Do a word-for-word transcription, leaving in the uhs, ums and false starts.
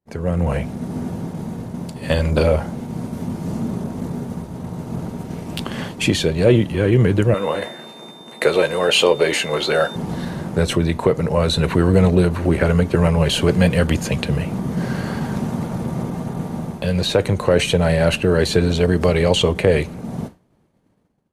the runway. And uh, she said, yeah, you, yeah, you made the runway, because I knew our salvation was there. That's where the equipment was, and if we were going to live, we had to make the runway, so it meant everything to me. And the second question I asked her, I said, is everybody else okay?